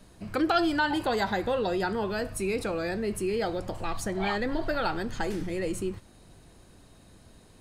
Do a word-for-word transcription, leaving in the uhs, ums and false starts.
咁當然啦，呢、呢個又係嗰個女人，我覺得自己做女人，你自己有個獨立性咧，你唔好俾個男人睇唔起你先。